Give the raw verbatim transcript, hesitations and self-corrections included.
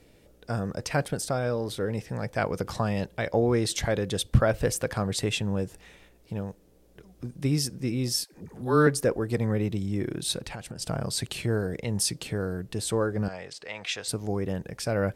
um, attachment styles or anything like that with a client, I always try to just preface the conversation with, you know, these these words that we're getting ready to use, attachment styles, secure, insecure, disorganized, anxious, avoidant, et cetera.